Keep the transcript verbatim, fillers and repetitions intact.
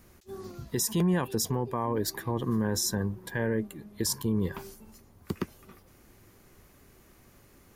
Ischemia of the small bowel is called mesenteric ischemia.